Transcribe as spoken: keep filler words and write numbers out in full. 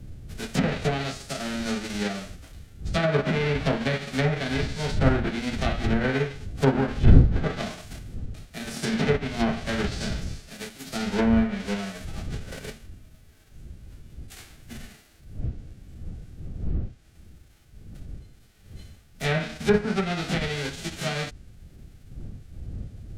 Across uh, the uh, style of painting called Mexicanismo started to gain popularity for workshop cook-off, and it's been taking off ever since, and it keeps on growing and growing in popularity. And this is another painting that she tried.